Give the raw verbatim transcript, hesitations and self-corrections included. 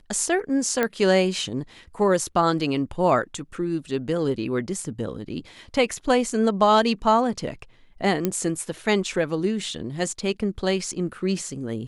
a certain circulation, corresponding in part to proved ability or disability, takes place in the body politic, and since the French Revolution has taken place increasingly